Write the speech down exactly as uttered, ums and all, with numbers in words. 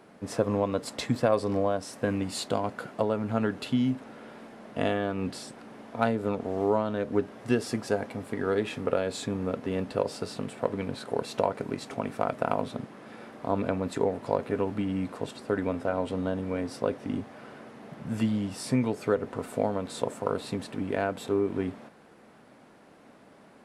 seven one, that's two thousand less than the stock eleven hundred T, and I haven't run it with this exact configuration, but I assume that the Intel system is probably going to score stock at least twenty-five thousand. Um, and once you overclock it, it'll be close to thirty-one thousand anyways. Like the the single-threaded performance so far seems to be absolutely